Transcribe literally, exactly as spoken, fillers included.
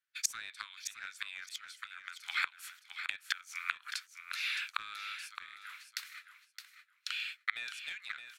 Scientology has the answers for their mental health. It does not. Uh, so Miz Nunez